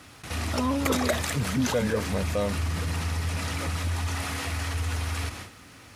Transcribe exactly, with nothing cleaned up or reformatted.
Oh my god. I'm trying to go for my thumb.